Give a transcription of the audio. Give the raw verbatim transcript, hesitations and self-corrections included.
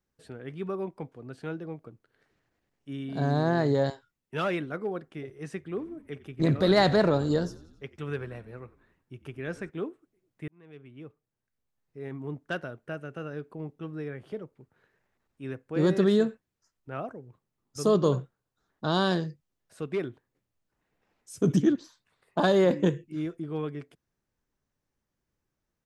Nacional, equipo de Concón, pues, Nacional de Concón. Ah, Y ya. no, y es loco porque ese club, el que Y en creó pelea de el, perros, ¿ya? el club de pelea de perros, y el que creó ese club tiene mi apellido. Eh, un tata, tata, tata, es como un club de granjeros, pues. Y ¿Y cuál es tu después, apellido? Navarro, pues. Dos Soto. números, Ah, Sotiel. Sotil. Ah, ya. Y, y, y como que el